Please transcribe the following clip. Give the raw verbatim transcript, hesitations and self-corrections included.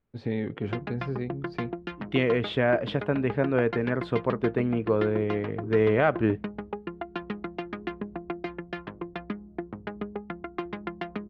Sí, que yo piense, sí, sí. Tie- ya, ya están dejando de tener soporte técnico de, de Apple.